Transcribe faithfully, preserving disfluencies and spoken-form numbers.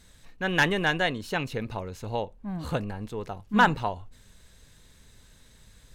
那难就难在你向前跑的时候，嗯、很难做到，慢跑。